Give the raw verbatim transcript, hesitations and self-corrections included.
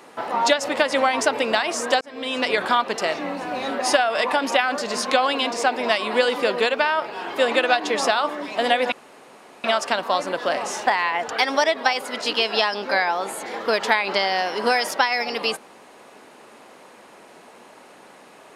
Just because you're wearing something nice doesn't mean that you're competent. So it comes down to just going into something that you really feel good about, feeling good about yourself, and then everything else kind of falls into place. That. And what advice would you give young girls who are trying to, who are aspiring to be